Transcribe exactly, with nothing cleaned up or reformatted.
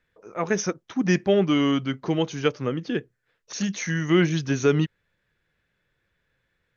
Après, ça, tout dépend de, de comment tu gères ton amitié. Si tu veux juste des amis